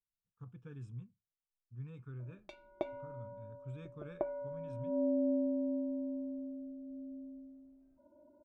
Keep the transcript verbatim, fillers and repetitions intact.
kapitalizmin, Güney Kore'de pardon e, Kuzey Kore komünizmin